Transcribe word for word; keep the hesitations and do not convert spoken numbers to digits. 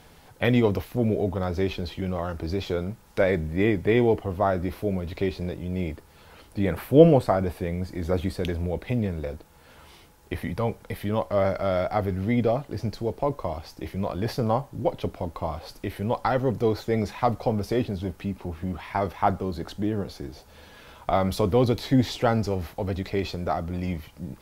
any of the formal organizations who are in position, they, they, they will provide the formal education that you need. The informal side of things is, as you said, is more opinion-led. If you don't, if you're not an avid reader, listen to a podcast. If you're not a listener, watch a podcast. If you're not either of those things, have conversations with people who have had those experiences. Um, so those are two strands of, of education that I believe